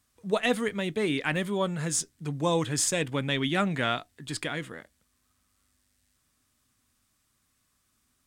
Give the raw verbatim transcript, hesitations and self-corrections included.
whatever it may be, and everyone has, the world has said when they were younger, just get over it.